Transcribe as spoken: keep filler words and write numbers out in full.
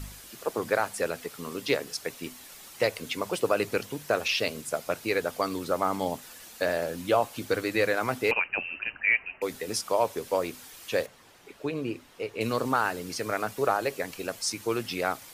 proprio grazie alla tecnologia, agli aspetti tecnici, ma questo vale per tutta la scienza, a partire da quando usavamo eh, gli occhi per vedere la materia, poi il telescopio, poi, cioè, quindi è, è normale, mi sembra naturale che anche la psicologia